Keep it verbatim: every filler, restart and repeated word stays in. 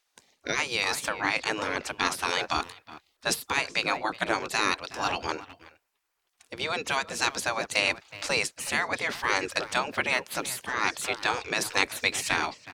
I used to write and launch a best-selling book, despite being a work-at-home dad with a little one. If you enjoyed this episode with Dave, please share it with your friends and don't forget to subscribe so you don't miss next week's show.